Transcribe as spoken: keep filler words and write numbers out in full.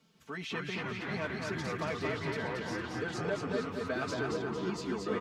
Free shipping and three hundred sixty-five day returns. There's never been a faster or easier way